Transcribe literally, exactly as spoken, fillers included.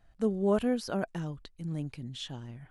The waters are out in Lincolnshire.